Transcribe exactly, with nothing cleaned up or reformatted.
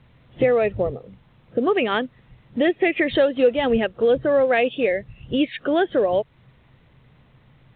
steroid hormone. So moving on, this picture shows you again, we have glycerol right here. Each glycerol